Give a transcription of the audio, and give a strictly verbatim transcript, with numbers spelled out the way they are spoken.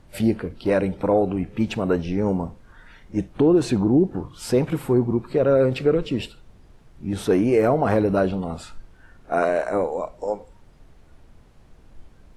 Fica, que era em prol do impeachment da Dilma. E todo esse grupo sempre foi o grupo que era antigarotista. Isso aí é uma realidade nossa.